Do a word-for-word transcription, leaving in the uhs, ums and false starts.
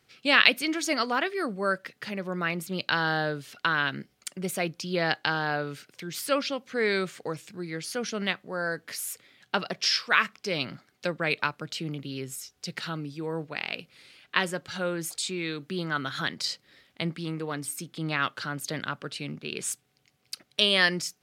Yeah, it's interesting. A lot of your work kind of reminds me of um, this idea of through social proof or through your social networks of attracting the right opportunities to come your way, as opposed to being on the hunt and being the one seeking out constant opportunities. And